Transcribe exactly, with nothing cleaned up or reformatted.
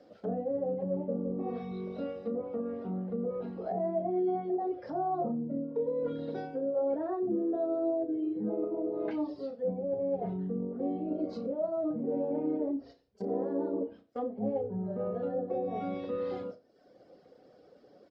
When I call, Lord, I know you're there. Reach your hand down from heaven.